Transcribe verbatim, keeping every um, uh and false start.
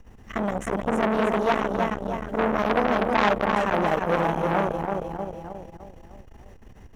อ่านหนังสือพิมพ์มียากยากยากรู้ไหมเรื่องนั้นกลายเป็นข่าวใหญ่ไปแล้ว